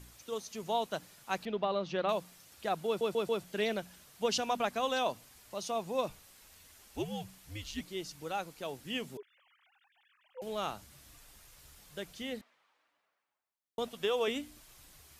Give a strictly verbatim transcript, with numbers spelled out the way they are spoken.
trouxe de volta aqui no Balanço Geral, que a boa foi, foi, foi, treina. Vou chamar pra cá o Léo, por favor. Vamos medir aqui esse buraco que é ao vivo. Vamos lá. Daqui. Quanto deu aí?